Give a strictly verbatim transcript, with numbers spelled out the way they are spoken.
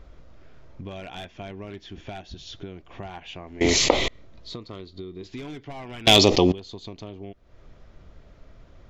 But if I run it too fast, it's going to crash on me. Sometimes do this. The only problem right now is that the whistle sometimes won't.